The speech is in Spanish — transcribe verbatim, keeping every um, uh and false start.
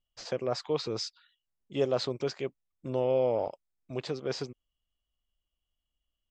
hacer las cosas. Y el asunto es que no, muchas veces